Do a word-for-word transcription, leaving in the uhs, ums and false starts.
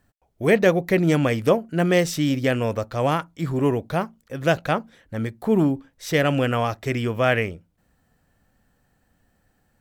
Wenda gũkenia maitho na meciria na ũthaka wa ihurũrũka, thaka na mĩkuru, cera mwena wa Kerio Valley.